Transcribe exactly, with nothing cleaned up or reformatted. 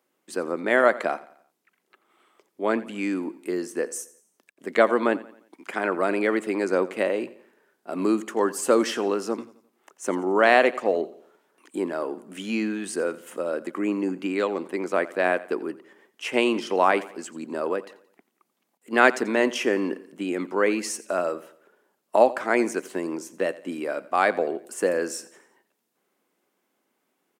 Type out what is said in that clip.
of America. One view is that the government kind of running everything is okay, a move towards socialism, some radical, you know, views of uh, the Green New Deal and things like that that would change life as we know it. Not to mention the embrace of all kinds of things that the uh, Bible says